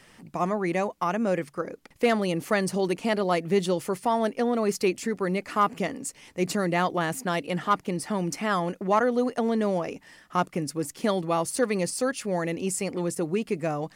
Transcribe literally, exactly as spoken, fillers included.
Bomarito Automotive Group. Family and friends hold a candlelight vigil for fallen Illinois State Trooper Nick Hopkins. They turned out last night in Hopkins' hometown, Waterloo, Illinois. Hopkins was killed while serving a search warrant in East Saint Louis a week ago.